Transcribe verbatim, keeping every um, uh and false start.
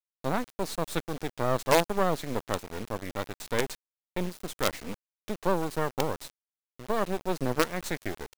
An act was subsequently passed authorizing the President of the United States, in his discretion, to close our ports, but it was never executed.